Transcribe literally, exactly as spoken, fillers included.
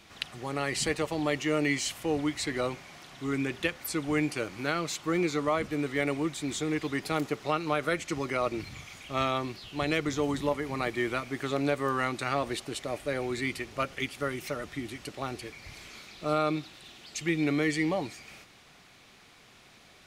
When I set off on my journeys four weeks ago, we were in the depths of winter. Now spring has arrived in the Vienna woods, and soon it'll be time to plant my vegetable garden. Um, my neighbours always love it when I do that because I'm never around to harvest the stuff. They always eat it, but it's very therapeutic to plant it. Um, it's been an amazing month.